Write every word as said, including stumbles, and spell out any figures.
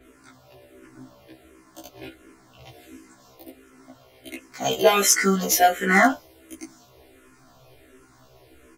Okay, life's cool and so for now.